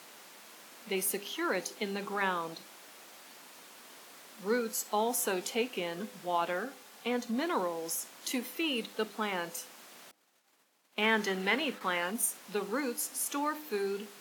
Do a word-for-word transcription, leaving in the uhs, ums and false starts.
They secure it in the ground. Roots also take in water and minerals to feed the plant. And in many plants, the roots store food